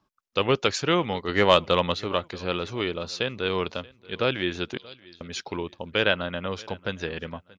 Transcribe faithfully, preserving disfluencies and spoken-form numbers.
Ta võtaks rõõmuga kevadel oma sõbrakese jälle suvilasse enda juurde ja talvised ülamiskulud on perenaine nõus kompenseerima.